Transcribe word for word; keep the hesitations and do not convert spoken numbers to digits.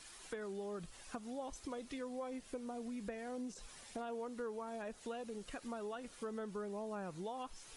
Fair lord, have lost my dear wife and my wee bairns, and I wonder why I fled and kept my life, remembering all I have lost.